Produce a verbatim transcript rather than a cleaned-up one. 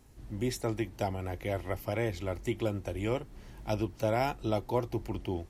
Vist el dictamen a què es refereix l'article anterior, adoptarà l'acord oportú.